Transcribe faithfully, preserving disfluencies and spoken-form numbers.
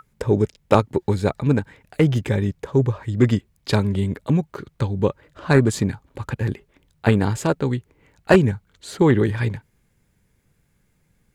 ꯊꯧꯕ ꯇꯥꯛꯄ ꯑꯣꯖꯥ ꯑꯃꯅ ꯑꯩꯒꯤ ꯒꯥꯔꯤ ꯊꯧꯕ ꯍꯩꯕꯒꯤ ꯆꯥꯡꯌꯦꯡ ꯑꯃꯨꯛ ꯇꯧꯕ ꯍꯥꯏꯕꯁꯤꯅ ꯄꯥꯈꯠꯍꯜꯂꯤ꯫ ꯑꯩꯅ ꯑꯥꯁꯥ ꯇꯧꯏ ꯑꯩꯅ ꯁꯣꯏꯔꯣꯏ ꯍꯥꯏꯅ꯫